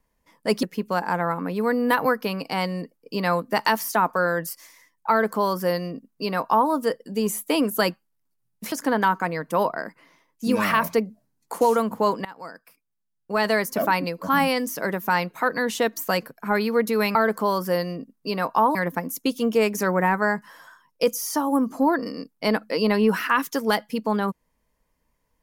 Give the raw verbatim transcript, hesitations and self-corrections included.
like people at Adorama. You were networking, and, you know, the F-stoppers articles and, you know, all of the, these things, like, it's just going to knock on your door. You no. have to quote unquote network, whether it's to that find new fun. clients or to find partnerships, like how you were doing articles and, you know, all or to find speaking gigs or whatever. It's so important. And, you know, you have to let people know